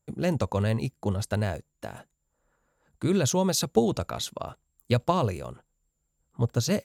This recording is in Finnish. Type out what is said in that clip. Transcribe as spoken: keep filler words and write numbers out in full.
lentokoneen ikkunasta näyttää. Kyllä Suomessa puuta kasvaa, ja paljon, mutta se